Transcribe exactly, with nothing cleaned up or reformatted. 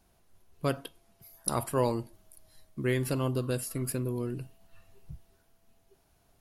But, after all, brains are not the best things in the world.